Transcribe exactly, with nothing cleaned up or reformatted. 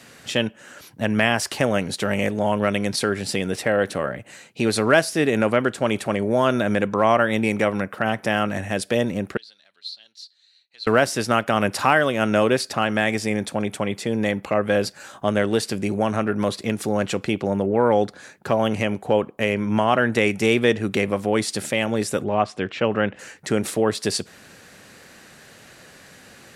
and mass killings during a long-running insurgency in the territory. He was arrested in November twenty twenty-one amid a broader Indian government crackdown and has been in prison ever since. His arrest has not gone entirely unnoticed. Time magazine in twenty twenty-two named Parvez on their list of the one hundred most influential people in the world, calling him, quote, a modern-day David who gave a voice to families that lost their children to enforce discipline.